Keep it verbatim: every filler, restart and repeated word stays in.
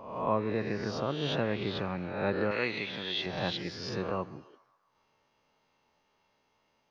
عابر اتصال شبکه جهانی و دارای تکنولوژی تشخیص صدا بود.